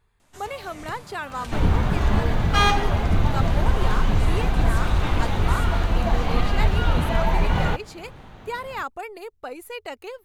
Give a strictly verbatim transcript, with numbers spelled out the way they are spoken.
મને હમણાં જ જાણવા મળ્યું કે કંપનીઓ કંબોડિયા, વિયેતનામ અથવા ઇન્ડોનેશિયાની મુસાફરી કરે છે ત્યારે આપણને પૈસે ટકે